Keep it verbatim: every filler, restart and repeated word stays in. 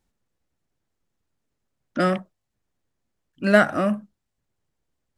اه. لا اه.